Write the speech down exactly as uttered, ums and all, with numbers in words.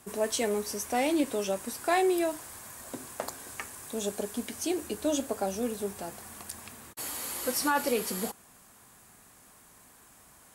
В плачевном состоянии тоже опускаем ее, тоже прокипятим и тоже покажу результат. Вот смотрите,